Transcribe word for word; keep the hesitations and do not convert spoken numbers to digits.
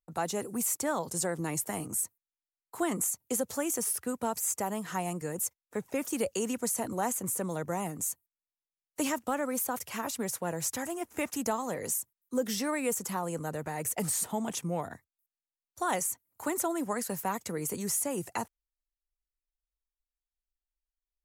budget, we still deserve nice things. Quince is a place to scoop up stunning high-end goods for fifty to eighty percent less than similar brands. They have buttery soft cashmere sweaters starting at fifty dollars, luxurious Italian leather bags, and so much more. Plus, Quince only works with factories that use safe, ethical